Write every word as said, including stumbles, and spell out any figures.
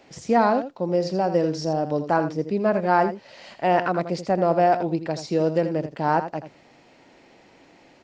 comercial, com és la dels voltants de Pi Margall, amb aquesta nova ubicació del mercat